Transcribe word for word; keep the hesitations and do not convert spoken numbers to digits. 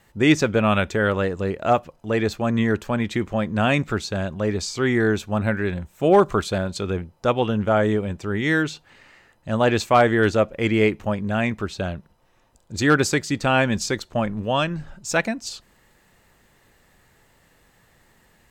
These have been on a tear lately, up latest one year, twenty-two point nine percent, latest three years, one hundred four percent. So they've doubled in value in three years. And latest five years up eighty-eight point nine percent. zero to sixty time in six point one seconds.